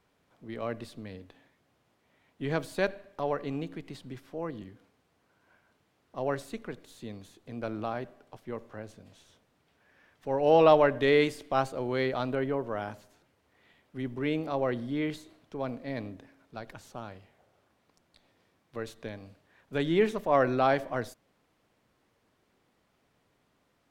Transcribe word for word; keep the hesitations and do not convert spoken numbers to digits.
we are dismayed. You have set our iniquities before you, our secret sins in the light of your presence. For all our days pass away under your wrath. We bring our years to an end like a sigh. Verse ten. The years of our life are